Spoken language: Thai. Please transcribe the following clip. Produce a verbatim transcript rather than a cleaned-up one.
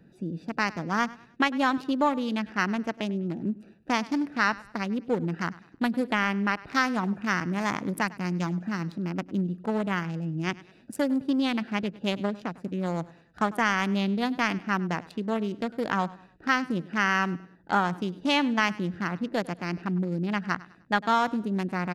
สีใช่ป่ะแต่ว่ามัดย้อมชิโบรินะคะมันจะเป็นเหมือนแฟชั่นคราฟต์สไตล์ญี่ปุ่นนะคะมันคือการมัดผ้าย้อมครามนี่แหละรู้จักการย้อมครามใช่ไหมแบบอินดิโก้ไดร์อะไรเงี้ยซึ่งที่เนี่ยนะคะ The Cave Workshop Studio เขาจะเน้นเรื่องการทำแบบชิโบริก็คือเอาผ้าสีครามเอ่อสีเข้มลายสีขาวที่เกิดจากการทำมือเนี่ยแหละค่ะแล้วก็จริงๆมันจะ